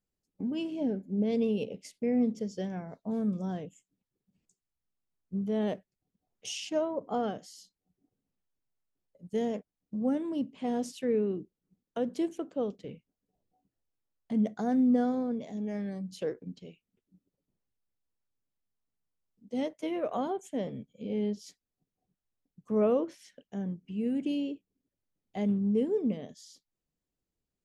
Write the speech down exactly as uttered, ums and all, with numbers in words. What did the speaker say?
we have many experiences in our own life that show us that when we pass through a difficulty, an unknown and an uncertainty, that there often is growth and beauty and newness